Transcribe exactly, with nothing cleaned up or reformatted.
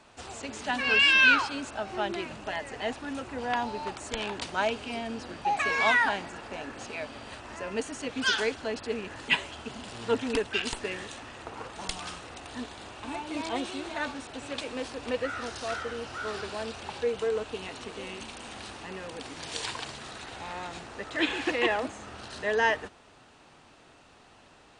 Six different species of fungi and plants. And as we're looking around, we've been seeing lichens, we've been seeing all kinds of things here. So Mississippi's a great place to be looking at these things. Um, and I, can, I do have the specific medicinal properties for the ones the three we're looking at today. I know what you do. Um, the turkey tails, they're like